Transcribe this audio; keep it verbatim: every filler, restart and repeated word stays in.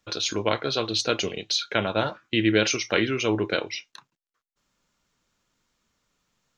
eslovaques als Estats Units, Canadà i diversos països europeus.